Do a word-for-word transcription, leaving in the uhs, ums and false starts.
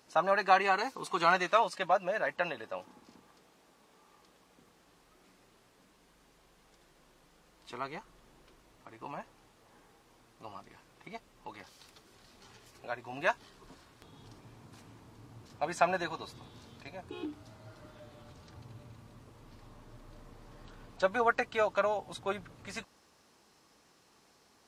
सामने वाले गाड़ी आ रहा है, उसको जाने देता हूँ, उसके बाद मैं राइट टर्न ले लेता हूँ। चला गया, गाड़ी को मैं घुमा दिया, ठीक है, हो गया, गाड़ी घूम गया। अभी सामने देखो दोस्तों, ठीक है। जब भी ओवरटेक किया करो उसको किसी